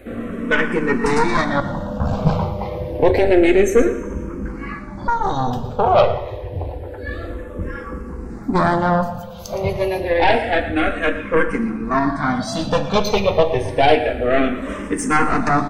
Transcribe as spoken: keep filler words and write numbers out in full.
Back in the day, I know. What kind of meat is it? Oh, pork. Yeah, I know. I have not had pork in a long time. See, the good thing about this diet that we're on, it's not about